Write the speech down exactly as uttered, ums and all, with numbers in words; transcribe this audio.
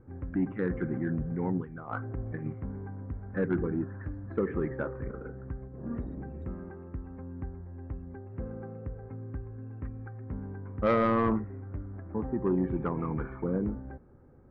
be a character that you're normally not, and everybody's socially accepting of it. Um, most people usually don't know I'm a twin.